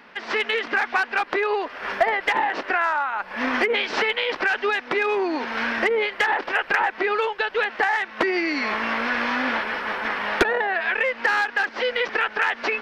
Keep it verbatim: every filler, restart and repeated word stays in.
Sinistra quattro più e destra, in sinistra due più, in destra tre più, lunga due tempi, per ritarda a sinistra tre cinque.